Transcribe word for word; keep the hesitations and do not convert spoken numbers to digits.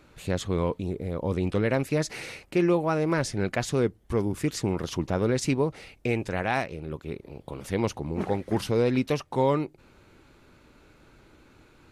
o, eh, o de intolerancias, que luego además, en el caso de producirse un resultado lesivo, entrará en lo que conocemos como un concurso de delitos con